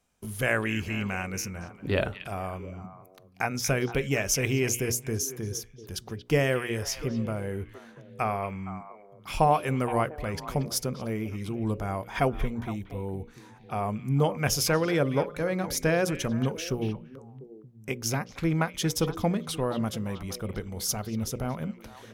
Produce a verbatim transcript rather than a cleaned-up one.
very He-Man, isn't it? Yeah. Um, and so, but yeah, so he is this this this this gregarious himbo, um, heart in the right place constantly. He's all about helping people. Um, not necessarily a lot going upstairs, which I'm not sure exactly matches to the comics, where I imagine maybe he's got a bit more savviness about him.